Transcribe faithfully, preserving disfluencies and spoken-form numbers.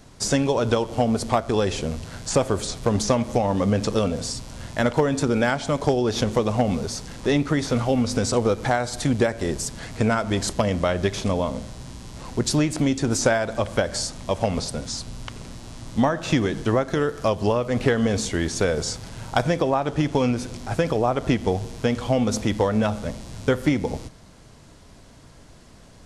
Single adult homeless population suffers from some form of mental illness. And according to the National Coalition for the Homeless, the increase in homelessness over the past two decades cannot be explained by addiction alone. Which leads me to the sad effects of homelessness. Mark Hewitt, director of Love and Care Ministries, says, I think a lot of people in this, I think a lot of people think homeless people are nothing. They're feeble.